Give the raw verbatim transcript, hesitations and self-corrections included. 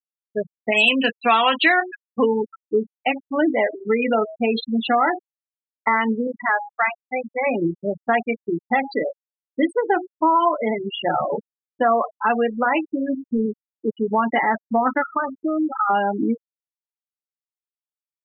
the famed astrologer who is excellent at relocation charts. And we have Frank Saint James, the psychic detective. This is a call-in show, so I would like you to, if you want to ask Mark a question, um, you